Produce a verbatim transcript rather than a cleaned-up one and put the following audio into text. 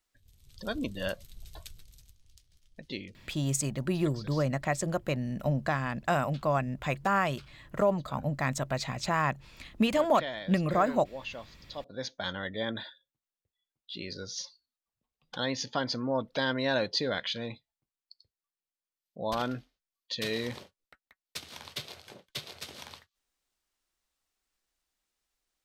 Do I need that I do พี ซี ดับเบิลยู ด้วยนะคะซึ่งก็เป็นองค์การเอ่อองค์กรภายใต้ร่มขององค์การสหประชาชาติมีทั้งหมดหนึ่งร้อยหก wash off the top of this banner again Jesus I need to find some more damn yellow too actually one two